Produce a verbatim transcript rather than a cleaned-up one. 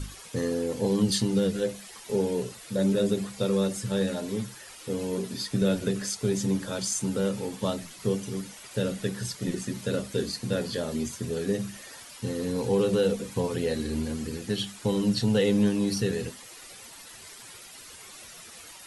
Ee, onun dışında o ben biraz da Kurtlar Vadisi hayranıyım. O Üsküdar'da Kız Kulesi'nin karşısında o bankta oturup bir tarafta Kız Kulesi, bir tarafta Üsküdar Camisi böyle. Ee, orada favori yerlerimden biridir. Onun dışında Eminönü'yü severim.